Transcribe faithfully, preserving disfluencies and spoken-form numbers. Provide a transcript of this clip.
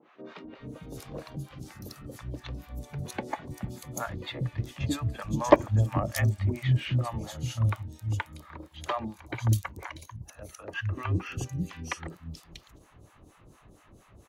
I check these tubes and most of them are empty, some have some, some have uh, screws.